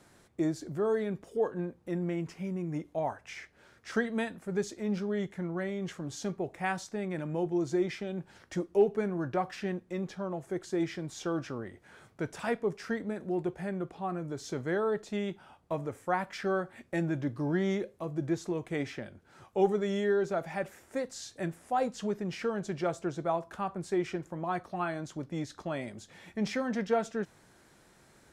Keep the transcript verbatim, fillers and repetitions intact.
is very important in maintaining the arch. Treatment for this injury can range from simple casting and immobilization to open reduction internal fixation surgery. The type of treatment will depend upon the severity of the fracture and the degree of the dislocation. Over the years, I've had fits and fights with insurance adjusters about compensation for my clients with these claims. Insurance adjusters